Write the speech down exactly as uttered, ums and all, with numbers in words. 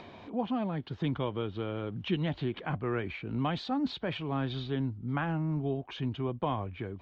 what I like to think of as a genetic aberration. My son specialises in man walks into a bar joke.